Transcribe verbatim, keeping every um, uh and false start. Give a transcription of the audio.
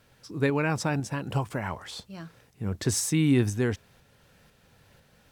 They went outside and sat and talked for hours. Yeah. You know, to see if there's